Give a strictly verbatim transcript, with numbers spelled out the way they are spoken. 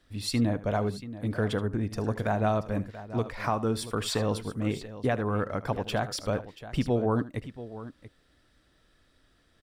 If you've seen it, but I would encourage everybody to look that up and look how those first sales were made. Yeah, there were a couple checks, but people weren't